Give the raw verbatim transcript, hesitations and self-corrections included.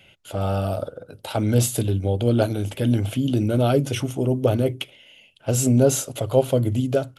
فاتحمست للموضوع اللي احنا نتكلم فيه، لان انا عايز اشوف اوروبا هناك. حاسس الناس ثقافة جديدة،